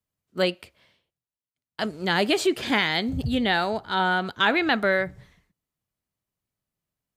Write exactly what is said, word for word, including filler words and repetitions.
Like, um, no, I guess you can, you know. Um, I remember